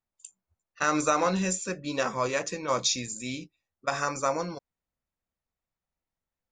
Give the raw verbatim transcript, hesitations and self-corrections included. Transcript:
همزمان حس بی‌نهایت ناچیزی و همزمان